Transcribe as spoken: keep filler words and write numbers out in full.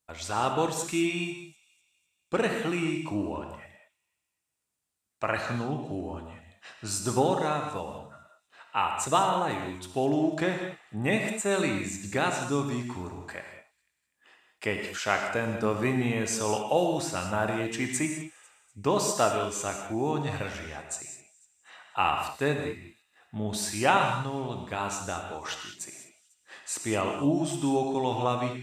až záborský prchlý kôň. Prchnul kôň z dvora von a cválajúc po lúke nechcel ísť gazdovi ku ruke. Keď však tento vyniesol ousa na riečici, dostavil sa kôň hržiaci. A vtedy mu siahnul gazda po štici. Spial úzdu okolo hlavy